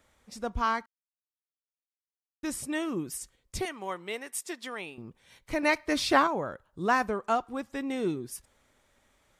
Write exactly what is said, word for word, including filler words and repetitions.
to the podcast. The snooze, ten more minutes to dream. Connect the shower, lather up with the news.